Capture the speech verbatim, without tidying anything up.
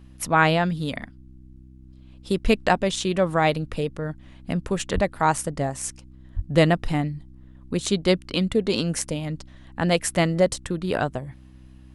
That's why I'm here." He picked up a sheet of writing paper and pushed it across the desk, then a pen, which he dipped into the inkstand and extended to the other.